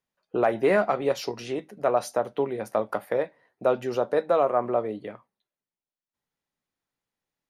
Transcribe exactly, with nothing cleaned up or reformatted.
La idea havia sorgit de les tertúlies del cafè del Josepet de la Rambla Vella.